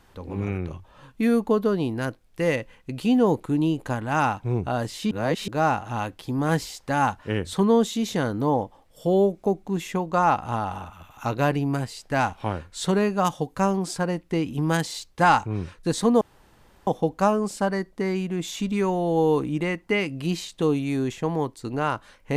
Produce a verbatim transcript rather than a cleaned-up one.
徳丸ということになって、魏の国から、うん、使者が来ました、ええ、その使者の報告書が上がりました、はい、それが保管されていました、うん、でその保管されている資料を入れて魏志という書物が